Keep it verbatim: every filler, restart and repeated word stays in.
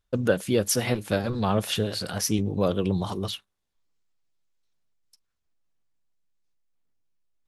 ابدا فيه اتسحل، فاهم؟ ما اعرفش اسيبه بقى غير لما اخلصه.